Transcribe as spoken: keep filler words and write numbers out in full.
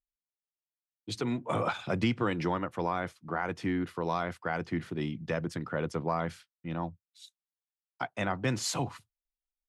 Just a, a deeper enjoyment for life, gratitude for life, gratitude for the debits and credits of life, you know. I, and I've been so